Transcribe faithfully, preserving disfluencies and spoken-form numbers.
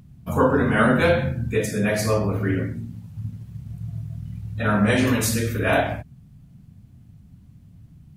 corporate America get to the next level of freedom. And our measurement stick for that